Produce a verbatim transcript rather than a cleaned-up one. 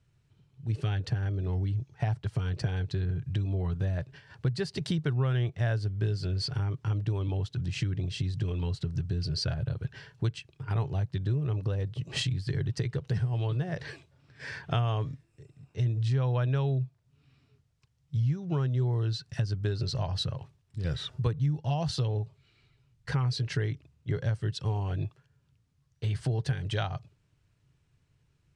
we find time and or we have to find time to do more of that. But just to keep it running as a business, I'm, I'm doing most of the shooting. She's doing most of the business side of it, which I don't like to do. And I'm glad she's there to take up the helm on that. Um, and Joe, I know you run yours as a business also. Yes. But you also concentrate your efforts on a full-time job.